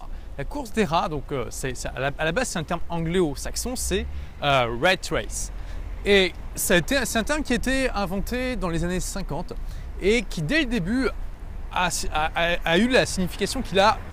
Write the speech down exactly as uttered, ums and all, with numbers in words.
La course des rats, donc, euh, c'est, c'est, à, la, à la base, c'est un terme anglo-saxon, c'est euh, rat race. Et ça a été, c'est un terme qui a été inventé dans les années cinquante et qui, dès le début, a, a, a eu la signification qu'il a